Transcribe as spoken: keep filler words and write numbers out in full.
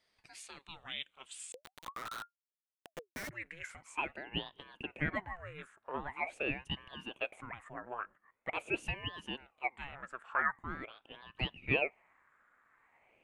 The sample rate of fairly decent sample rate and you can probably leave all of your saved in music at three four one. But if for some reason your game is of higher quality than you think here,